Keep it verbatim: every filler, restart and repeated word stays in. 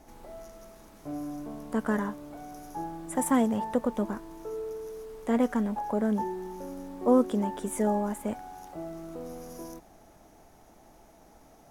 だから些細な一言が誰かの心に大きな傷を負わせ、